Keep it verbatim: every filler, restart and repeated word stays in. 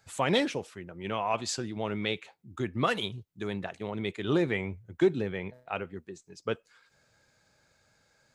financial freedom. You know, obviously you want to make good money doing that. You want to make a living, a good living out of your business. But